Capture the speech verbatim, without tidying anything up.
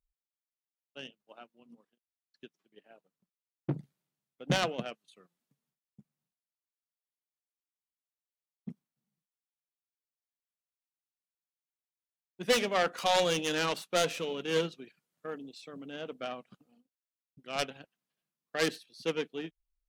We'll have one more skits to be having. But now we'll have the sermon. We think of our calling and how special it is. We heard in the sermonette about God, Christ specifically,